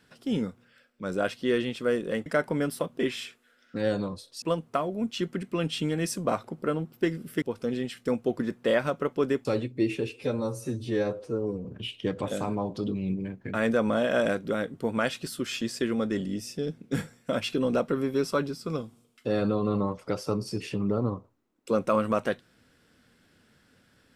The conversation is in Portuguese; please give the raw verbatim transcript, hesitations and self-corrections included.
Mas acho que a gente vai, vai ficar comendo só peixe. É, não. Plantar algum tipo de plantinha nesse barco para não ficar importante a gente ter um pouco de terra para poder. Só de peixe, acho que a nossa dieta, acho que ia passar é. mal todo mundo, né, cara? Ainda mais, é, por mais que sushi seja uma delícia, acho que não dá para viver só disso, não. É, não, não, não. Ficar só no sushi não dá, não. Plantar umas batatinhas.